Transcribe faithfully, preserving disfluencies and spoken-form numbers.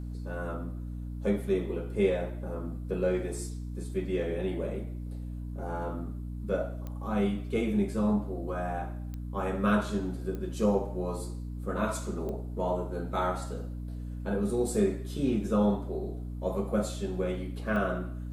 Um, hopefully it will appear um, below this, this video anyway. Um, but I gave an example where I imagined that the job was for an astronaut rather than barrister. And it was also a key example of a question where you can